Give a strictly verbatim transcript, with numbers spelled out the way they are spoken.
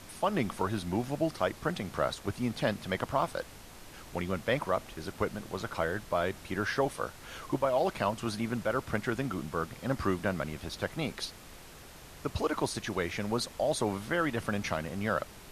funding for his movable type printing press with the intent to make a profit. When he went bankrupt, his equipment was acquired by Peter Schoeffer, who by all accounts was an even better printer than Gutenberg and improved on many of his techniques. The political situation was also very different in China and Europe.